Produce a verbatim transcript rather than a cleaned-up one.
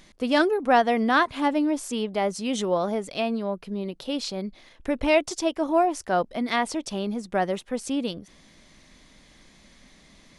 The younger brother, not having received as usual his annual communication, prepared to take a horoscope and ascertain his brother's proceedings.